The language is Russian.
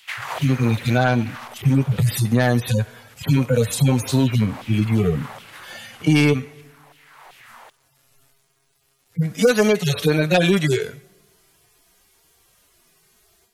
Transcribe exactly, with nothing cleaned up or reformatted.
чему-то начинаем, чему-то присоединяемся, чему-то растем, служим и лидируем. И я заметил, что иногда люди